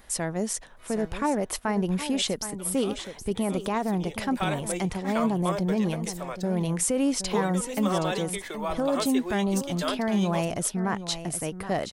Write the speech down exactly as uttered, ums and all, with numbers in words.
service for the pirates finding few ships at sea began to gather into companies and to land on their dominions, ruining cities, towns, and villages, pillaging, burning, and carrying away as much as they could.